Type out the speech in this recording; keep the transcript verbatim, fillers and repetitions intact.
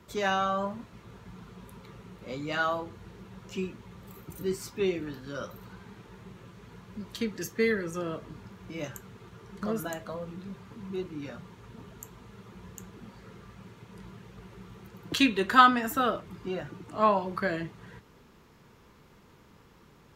Ciao. And y'all keep the spirits up. Keep the spirits up. Yeah. Come What's... back on the video. Keep the comments up? Yeah. Oh, okay.